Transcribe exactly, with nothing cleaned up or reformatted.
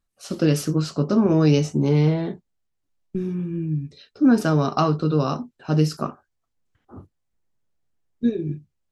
外で過ごすことも多いですね。うん。トムさんはアウトドア派ですか？うん。